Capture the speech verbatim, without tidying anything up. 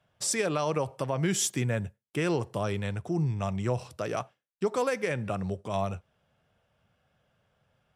siellä odottava mystinen, keltainen kunnanjohtaja, joka legendan mukaan